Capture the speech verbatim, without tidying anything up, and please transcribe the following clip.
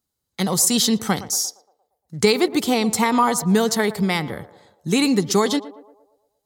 an Ossetian prince. David became Tamar's military commander, leading the Georgian